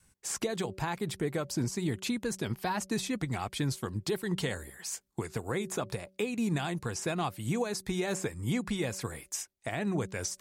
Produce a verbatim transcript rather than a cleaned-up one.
Schedule package pickups and see your cheapest and fastest shipping options from different carriers. With rates up to eighty-nine percent off U S P S and U P S rates. And with the